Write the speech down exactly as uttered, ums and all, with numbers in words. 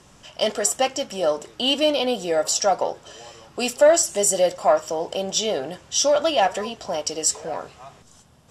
and prospective yield even in a year of struggle. We first visited Carthel in June, shortly after he planted his corn.